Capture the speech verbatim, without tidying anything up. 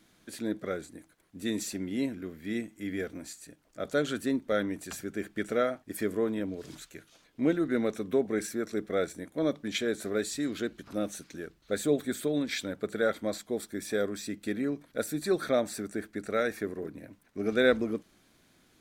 праздник – День семьи, любви и верности, а также День памяти святых Петра и Феврония Муромских. Мы любим этот добрый светлый праздник. Он отмечается в России уже пятнадцать лет. В поселке Солнечное патриарх Московской и всей Руси Кирилл осветил храм святых Петра и Феврония. Благодаря благо...